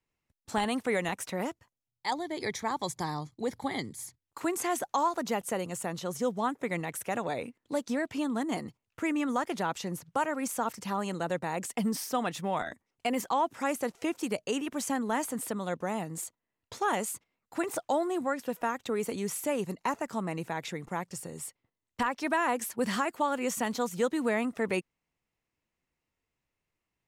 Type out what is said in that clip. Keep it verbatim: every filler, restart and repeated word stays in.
Planning for your next trip? Elevate your travel style with Quince. Quince has all the jet-setting essentials you'll want for your next getaway, like European linen, premium luggage options, buttery soft Italian leather bags, and so much more. And is all priced at fifty to eighty percent less than similar brands. Plus, Quince only works with factories that use safe and ethical manufacturing practices. Pack your bags with high-quality essentials you'll be wearing for vacation.